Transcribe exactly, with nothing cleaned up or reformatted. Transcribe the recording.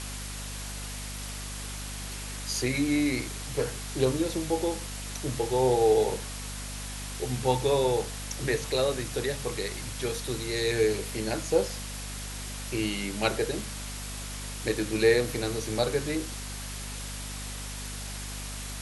Sí, pero lo mío es un poco, un poco, un poco mezclado de historias porque yo estudié finanzas y marketing. Me titulé en finanzas y marketing.